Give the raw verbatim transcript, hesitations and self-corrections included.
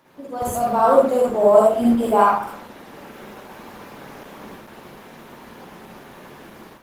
It was about the war in Iraq.